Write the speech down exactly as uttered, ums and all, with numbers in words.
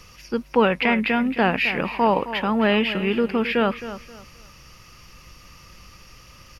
斯布尔战争的时候成为属于路透社